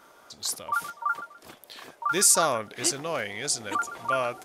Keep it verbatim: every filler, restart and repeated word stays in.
some stuff. This sound is annoying, isn't it? But